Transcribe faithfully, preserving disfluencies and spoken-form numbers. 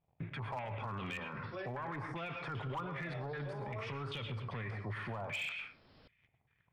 to fall upon the man. And while we slept, took one of his ribs and closed up its place with flesh.